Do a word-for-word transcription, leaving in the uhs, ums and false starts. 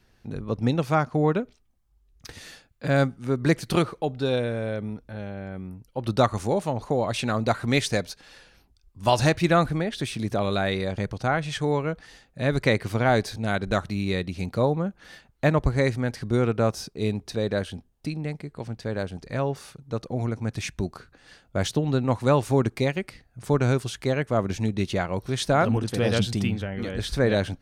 uh, wat minder vaak geworden. Uh, we blikten terug op de, uh, op de dag ervoor. Van, goh, als je nou een dag gemist hebt, wat heb je dan gemist? Dus je liet allerlei uh, reportages horen. Uh, we keken vooruit naar de dag die, uh, die ging komen. En op een gegeven moment gebeurde dat in tweeduizend tien, denk ik, of in tweeduizend elf, dat ongeluk met de spook. Wij stonden nog wel voor de kerk, voor de Heuvelse kerk, waar we dus nu dit jaar ook weer staan. Dat moet het tweeduizend tien zijn geweest. Ja, dus tweeduizend